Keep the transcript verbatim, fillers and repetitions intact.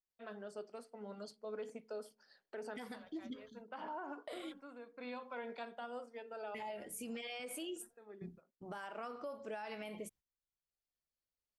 más nosotros como unos pobrecitos personas en la calle sentados muertos de frío, pero encantados viendo la obra. Claro, si me decís Este abuelito. barroco, probablemente